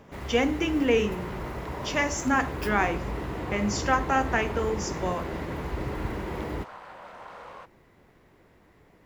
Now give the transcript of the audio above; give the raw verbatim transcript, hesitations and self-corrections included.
Genting Lane, Chestnut Drive, and Strata Titles Board.